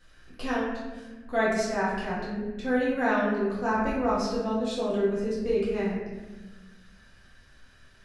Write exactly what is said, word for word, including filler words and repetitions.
"Count," cried the staff captain, turning round and clapping Rostóv on the shoulder with his big hand.